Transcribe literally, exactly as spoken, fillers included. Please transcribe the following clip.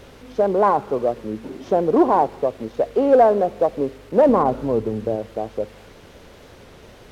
sem látogatni, sem ruhát kapni, se élelmet kapni, nem állt módunk, beltársak.